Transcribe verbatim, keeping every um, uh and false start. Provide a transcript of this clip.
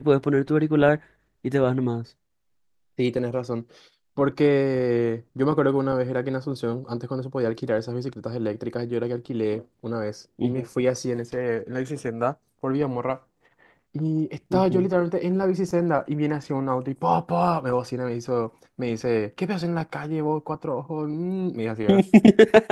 puedes poner tu auricular y te vas nomás. Sí, tenés razón. Porque yo me acuerdo que una vez era que en Asunción, antes cuando se podía alquilar esas bicicletas eléctricas, yo era que alquilé una vez y me Ujú, fui así en ese, en la bicicenda por Villamorra. Y estaba yo ujú. literalmente en la bicicenda y viene así un auto y pa, pa, me bocina, me hizo, me dice, ¿qué ves en la calle vos, cuatro ojos? Mm", me dice así, ¿verdad?